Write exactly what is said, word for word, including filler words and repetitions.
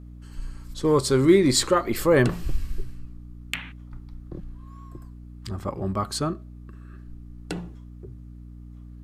So it's a really scrappy frame. Have that one back, son.